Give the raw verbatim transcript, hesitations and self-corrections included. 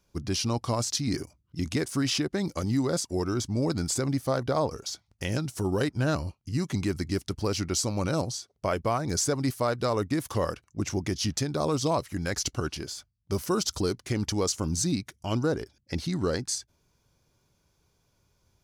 additional cost to you. You get free shipping on U S orders more than seventy-five dollars. And for right now, you can give the gift of pleasure to someone else by buying a seventy-five dollars gift card, which will get you ten dollars off your next purchase. The first clip came to us from Zeke on Reddit, and he writes,